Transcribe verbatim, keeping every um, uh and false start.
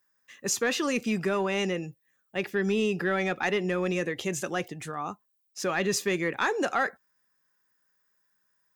especially if you go in and, like, for me growing up, I didn't know any other kids that like to draw. So I just figured I'm the art.